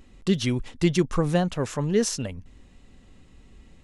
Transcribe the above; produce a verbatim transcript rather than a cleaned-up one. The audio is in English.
Did you, did you prevent her from listening?